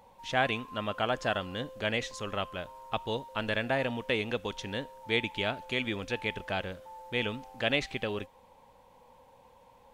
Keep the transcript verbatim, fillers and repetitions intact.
Sharing நம்ம கலாச்சாரம்னு கணேஷ் சொல்றாப்ல. அப்போ அந்த ரெண்டாயிரம் முட்டை எங்க போச்சுன்னு வேடிக்கையா கேள்வி ஒன்றை கேட்டிருக்காரு. மேலும் கணேஷ் கிட்ட ஒரு